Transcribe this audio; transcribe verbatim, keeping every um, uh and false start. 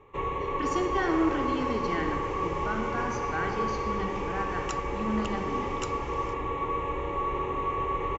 Presenta un relieve llano, con pampas, valles, una quebrada y una laguna.